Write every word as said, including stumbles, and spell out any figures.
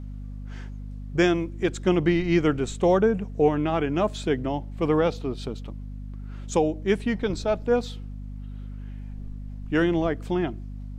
then it's going to be either distorted or not enough signal for the rest of the system. So if you can set this, you're in like Flynn.